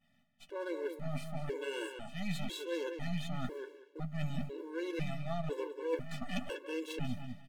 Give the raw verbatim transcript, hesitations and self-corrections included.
starting with verse forty-nine. Jesus said, these are reading a lot of the red print that mentions